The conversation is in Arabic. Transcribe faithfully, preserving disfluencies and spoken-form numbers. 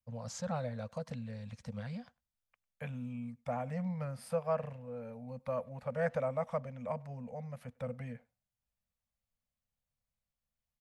مؤثرة على العلاقات ال- الاجتماعية؟ التعليم الصغر وط- وطبيعة العلاقة بين الأب والأم في التربية.